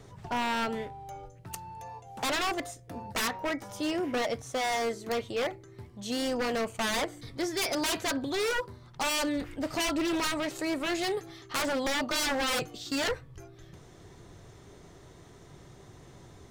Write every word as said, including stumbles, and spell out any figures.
Um, I don't know if it's backwards to you, but it says right here, G one oh five. This is it. It lights up blue. Um, the Call of Duty Modern Warfare three version has a logo right here.